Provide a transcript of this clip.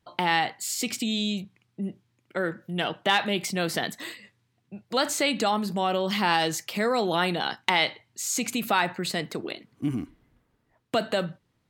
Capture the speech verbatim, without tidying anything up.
at sixty, or no, that makes no sense. Let's say Dom's model has Carolina at sixty-five percent to win. Mm-hmm. But the